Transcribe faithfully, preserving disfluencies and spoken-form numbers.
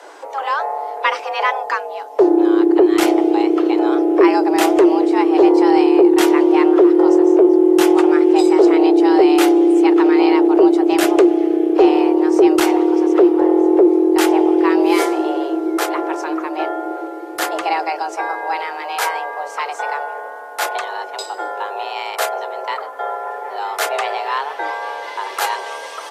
para generar un cambio. No, que a nadie te puede decir que no. Algo que me gusta mucho es el hecho de replantearnos las cosas. Por más que se hayan hecho de cierta manera por mucho tiempo, eh, no siempre las cosas son iguales. Los tiempos cambian y las personas también. Y creo que el consejo es buena manera de impulsar ese cambio. La generación para mí es fundamental. Los pibes llegados para quedarnos.